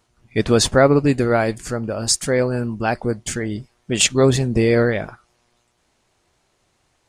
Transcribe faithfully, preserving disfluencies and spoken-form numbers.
It was probably derived from the Australian blackwood tree, which grows in the area.